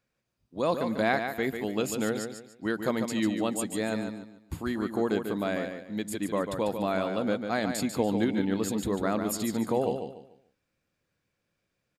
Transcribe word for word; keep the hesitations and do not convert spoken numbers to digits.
Welcome back, faithful listeners. We're coming to you once again, pre-recorded from my Mid-City Bar twelve mile limit. I am T. Cole Newton, and you're listening to A Round with Stephen Cole.